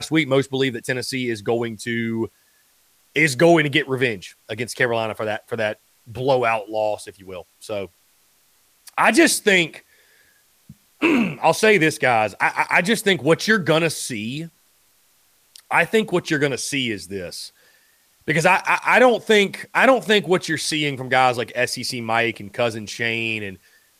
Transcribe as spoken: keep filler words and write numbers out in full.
week, most believe that Tennessee is going to is going to get revenge against Carolina for that for that blowout loss, if you will. So I just think I'll say this, guys. I, I just think what you're gonna see, I think what you're gonna see is this. Because I, I I don't think I don't think what you're seeing from guys like S E C Mike and Cousin Shane and